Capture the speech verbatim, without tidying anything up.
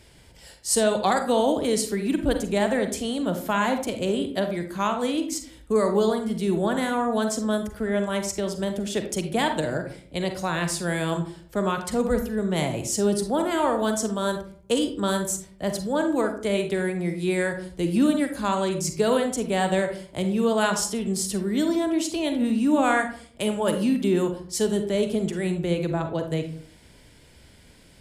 So our goal is for you to put together a team of five to eight of your colleagues who are willing to do one hour once a month career and life skills mentorship together in a classroom from October through May. So it's one hour once a month, eight months. That's one work day during your year that you and your colleagues go in together, and you allow students to really understand who you are and what you do so that they can dream big about what they